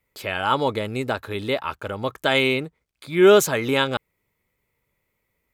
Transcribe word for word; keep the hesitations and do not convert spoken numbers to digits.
खेळा मोग्यांनी दाखयल्ले आक्रमकतायेन किळस हाडली आंगार.